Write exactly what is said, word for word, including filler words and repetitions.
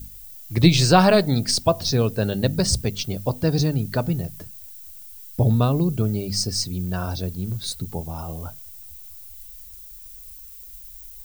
Když zahradník spatřil ten nebezpečně otevřený kabinet, pomalu do něj se svým nářadím vstupoval.